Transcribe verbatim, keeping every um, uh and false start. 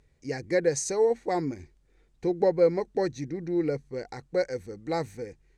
yeage ɖe sewɔƒea me togbɔ be mekpɔ dziɖuɖu le ƒe akpe eve blaeve